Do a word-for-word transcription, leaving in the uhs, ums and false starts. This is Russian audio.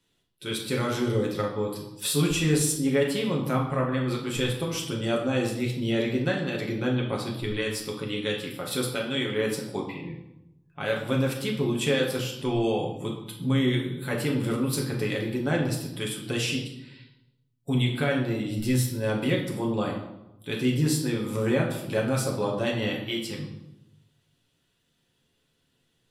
То есть тиражировать работы. В случае с негативом там проблема заключается в том, что ни одна из них не оригинальная. Оригинальной, по сути, является только негатив, а все остальное является копиями. А в эн эф ти получается, что вот мы хотим вернуться к этой оригинальности, то есть утащить уникальный, единственный объект в онлайн. То это единственный вариант для нас обладания этим.